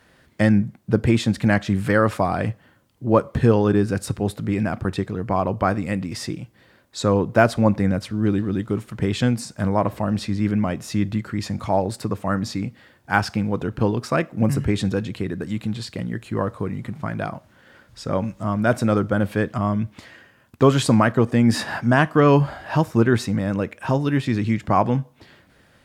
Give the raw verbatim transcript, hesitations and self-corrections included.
and the patients can actually verify what pill it is that's supposed to be in that particular bottle by the N D C. So that's one thing that's really, really good for patients. And a lot of pharmacies even might see a decrease in calls to the pharmacy asking what their pill looks like once mm-hmm. the patient's educated that you can just scan your Q R code and you can find out. So um, that's another benefit. Um, those are some micro things. Macro, health literacy, man. Like health literacy is a huge problem.